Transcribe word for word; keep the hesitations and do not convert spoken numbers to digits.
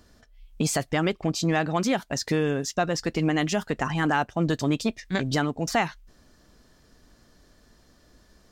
Et ça te permet de continuer à grandir, parce que c'est pas parce que t'es le manager que t'as rien à apprendre de ton équipe, mmh. et bien au contraire.